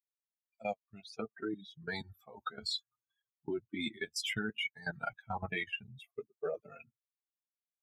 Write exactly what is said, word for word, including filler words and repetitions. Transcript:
A preceptory's main focus would be its church and accommodations for the brethren.